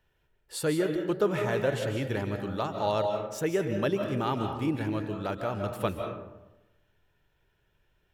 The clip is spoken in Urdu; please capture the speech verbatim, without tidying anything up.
سید قطب حیدر شہیدؒ اور سید ملک امام الدینؒ کا مدفن